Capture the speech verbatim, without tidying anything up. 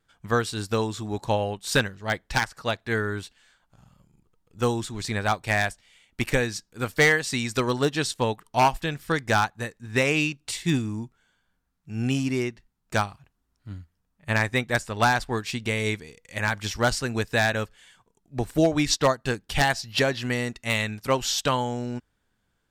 versus those who were called sinners, right? Tax collectors, um, those who were seen as outcasts, because the Pharisees, the religious folk, often forgot that they too needed God. Hmm. And I think that's the last word she gave. And I'm just wrestling with that of before we start to cast judgment and throw stone,